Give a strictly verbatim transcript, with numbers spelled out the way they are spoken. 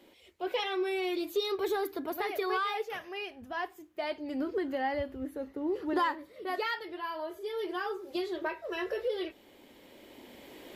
Пока мы летим, пожалуйста, поставьте мы, лайк. Мы, мы двадцать пять минут набирали эту высоту. Да, я добирала, он сидел, играл в Genshin Impact на моем компьютере.